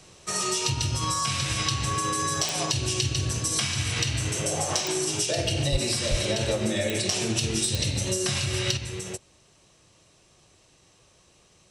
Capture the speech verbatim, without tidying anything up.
Back in eighty-seven, I got married to Juju Singh.